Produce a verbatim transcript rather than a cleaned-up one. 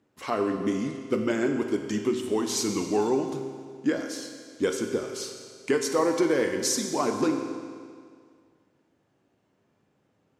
Hiring me, the man with the deepest voice in the world? Yes, yes it does. Get started today and see why Link...